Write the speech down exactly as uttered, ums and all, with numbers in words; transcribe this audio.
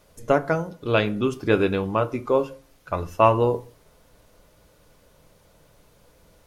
Destacan la industria de neumáticos, calzado.